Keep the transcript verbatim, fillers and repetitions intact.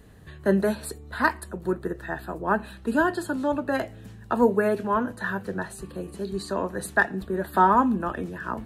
then this pet would be the perfect one. They are just a little bit of a weird one to have domesticated. You sort of expect them to be at a farm, not in your house.